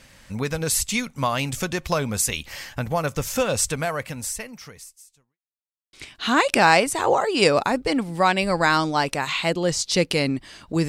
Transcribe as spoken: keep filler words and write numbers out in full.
with an astute mind for diplomacy and one of the first American centrists to... Hi guys, how are you? I've been running around like a headless chicken with